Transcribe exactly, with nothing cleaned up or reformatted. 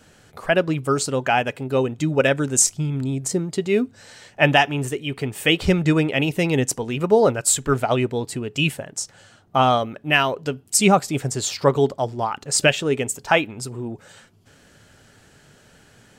Incredibly versatile guy that can go and do whatever the scheme needs him to do. And that means that you can fake him doing anything and it's believable, and that's super valuable to a defense. Um, now, the Seahawks defense has struggled a lot, especially against the Titans, who